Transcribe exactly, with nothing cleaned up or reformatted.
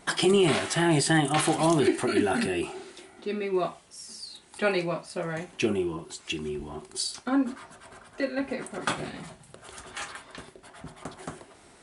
Fucking yeah, I tell you something, I thought I was pretty lucky. Jimmy Watts. Johnny Watts, sorry. Johnny Watts, Jimmy Watts. I didn't look at it properly.